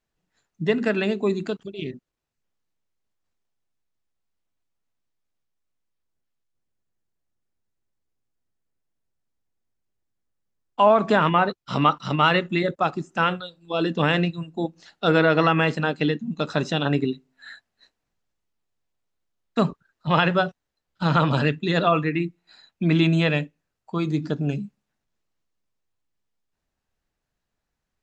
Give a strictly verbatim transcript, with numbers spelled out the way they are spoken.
Then कर लेंगे, कोई दिक्कत थोड़ी है। और क्या, हमारे हम, हमारे प्लेयर पाकिस्तान वाले तो हैं नहीं कि उनको अगर अगला मैच ना खेले तो उनका खर्चा ना निकले। तो हमारे पास, हाँ, हमारे प्लेयर ऑलरेडी मिलीनियर है, कोई दिक्कत नहीं।